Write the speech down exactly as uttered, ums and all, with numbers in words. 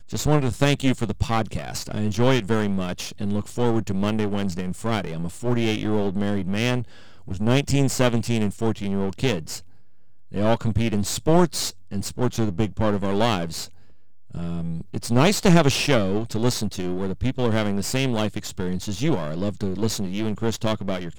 Just wanted to thank you for the podcast. I enjoy it very much and look forward to Monday, Wednesday, and Friday. I'm a forty-eight-year-old married man with nineteen, seventeen, and fourteen-year-old kids. They all compete in sports, and sports are the big part of our lives. Um, it's nice to have a show to listen to where the people are having the same life experience as you are. I love to listen to you and Chris talk about your